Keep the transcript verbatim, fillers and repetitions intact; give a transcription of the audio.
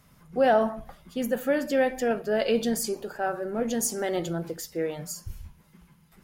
Well, he is the first director of the agency to have emergency management experience.